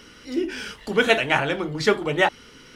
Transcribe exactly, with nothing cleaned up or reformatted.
กูไม่เคยแต่งงานเลยมึงมึงเชื่อกูไหมเนี่ย